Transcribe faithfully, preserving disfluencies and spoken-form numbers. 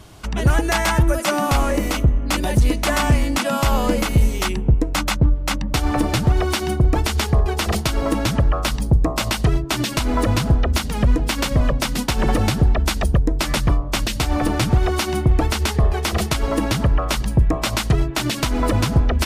Nonde yako joy, nimejita enjoy.